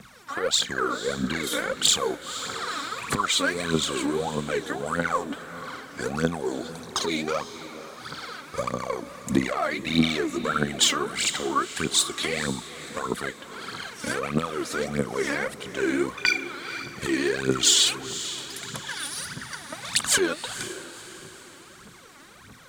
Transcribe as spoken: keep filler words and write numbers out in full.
press here and do that. So first thing is, is we want to make a round, and then we'll clean up uh, the I D of the bearing surface to where it fits the cam perfect. And another thing that we have to do is fit